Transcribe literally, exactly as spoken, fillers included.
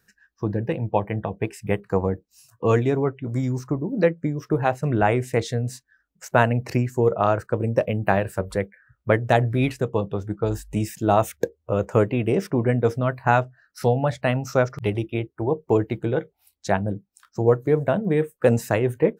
so that the important topics get covered. Earlier, what we used to do, that we used to have some live sessions spanning three, four hours covering the entire subject. But that beats the purpose, because these last uh, thirty days, student does not have so much time, so have to dedicate to a particular channel. So what we have done, we have concised it